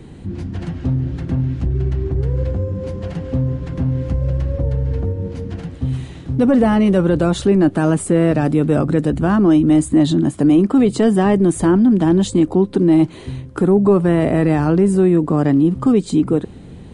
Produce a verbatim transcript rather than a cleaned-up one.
Dobar dan i dobrodošli na talase Radio Beograda dva. Moje ime je Snežana Stamenković, a zajedno sa mnom današnje kulturne krugove realizuju Goran Ivković, Igor